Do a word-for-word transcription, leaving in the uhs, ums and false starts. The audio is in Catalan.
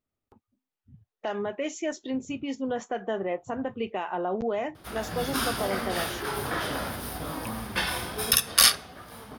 Tanmateix, si els principis d'un estat de dret s'han d'aplicar a la U E, les coses no poden quedar així.